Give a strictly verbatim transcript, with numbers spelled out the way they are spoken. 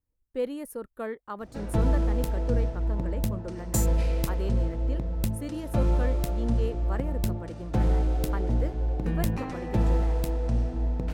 பெரிய சொற்கள் அவற்றின் சொந்த தனிக்கட்டுரை பக்கங்களைக் கொண்டுள்ளன, அதே நேரத்தில் சிறிய சொற்கள் இங்கே வரையறுக்கப்படுகின்றன அல்லது விவரிக்கப்படுகின்றன.